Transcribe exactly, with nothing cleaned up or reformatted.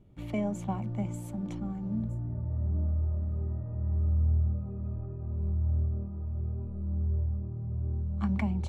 It feels like this sometimes. I'm going to